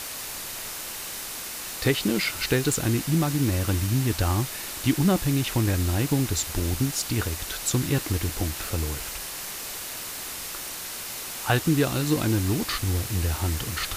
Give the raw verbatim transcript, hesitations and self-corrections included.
Technisch stellt es eine imaginäre Linie dar, die unabhängig von der Neigung des Bodens direkt zum Erdmittelpunkt verläuft. Halten wir also eine Lotschnur in der Hand und